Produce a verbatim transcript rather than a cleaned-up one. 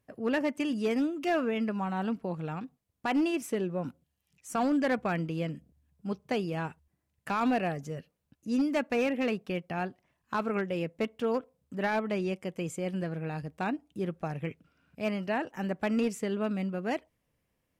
உலகத்தில் எங்க வேண்டுமானாலும் போகலாம். பன்னீர்செல்வம், சவுந்தரபாண்டியன், முத்தையா, காமராஜர் இந்த பெயர்களை கேட்டால் அவர்களுடைய பெற்றோர் திராவிட இயக்கத்தை சேர்ந்தவர்களாகத்தான் இருப்பார்கள். ஏனென்றால் அந்த பன்னீர்செல்வம் என்பவர்